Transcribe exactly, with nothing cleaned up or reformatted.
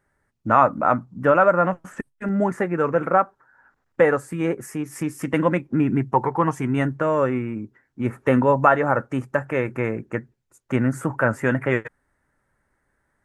No, a- yo la verdad no soy muy seguidor del rap, pero sí, sí, sí, sí tengo mi, mi, mi poco conocimiento y, y tengo varios artistas que, que, que tienen sus canciones que